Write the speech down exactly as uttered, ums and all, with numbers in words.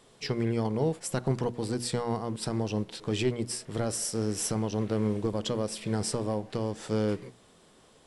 milionów. Z taką propozycją samorząd Kozienic wraz z samorządem Głowaczowa sfinansował to w